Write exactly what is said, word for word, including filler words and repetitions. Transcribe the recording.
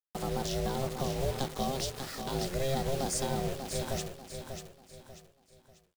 marginal com muita costa, alegria do nação.